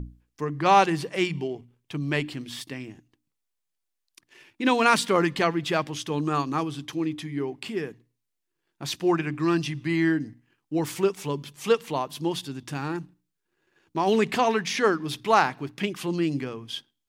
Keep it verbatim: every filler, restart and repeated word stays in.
for God is able to make him stand. You know, when I started Calvary Chapel Stone Mountain, I was a twenty-two-year-old kid. I sported a grungy beard and wore flip-flops, flip-flops most of the time. My only collared shirt was black with pink flamingos.